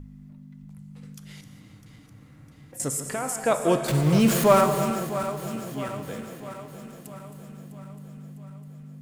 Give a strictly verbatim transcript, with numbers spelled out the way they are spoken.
Сказка от мифа.